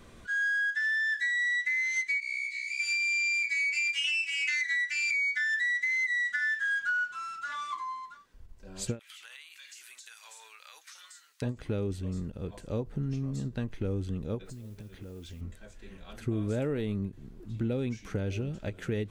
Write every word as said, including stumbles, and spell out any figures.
So then closing, opening, and then closing, opening, and then closing. Through varying blowing pressure, I create